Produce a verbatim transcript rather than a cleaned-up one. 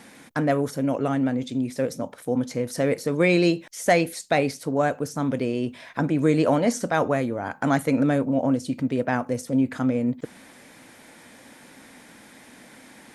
And they're also not line managing you, so it's not performative. So it's a really safe space to work with somebody and be really honest about where you're at. And I think the more honest you can be about this when you come in,